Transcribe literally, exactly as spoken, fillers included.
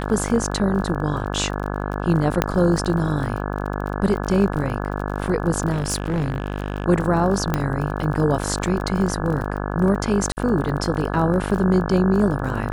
It was his turn to watch. He never closed an eye, but at daybreak, for it was now spring, would rouse Mary and go off straight to his work, nor taste food until the hour for the midday meal arrived.